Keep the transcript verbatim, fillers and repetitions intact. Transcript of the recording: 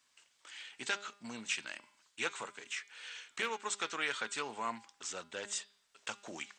Итак, мы начинаем. Яков Аркадьевич, первый вопрос, который я хотел вам задать, такой.